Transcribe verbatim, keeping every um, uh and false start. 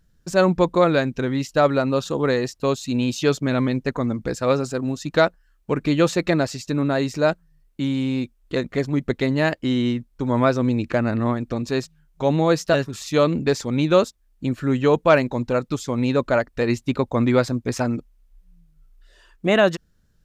Empezar un poco la entrevista hablando sobre estos inicios meramente cuando empezabas a hacer música, porque yo sé que naciste en una isla y que, que es muy pequeña y tu mamá es dominicana, ¿no? Entonces, ¿cómo esta fusión de sonidos influyó para encontrar tu sonido característico cuando ibas empezando? Mira, yo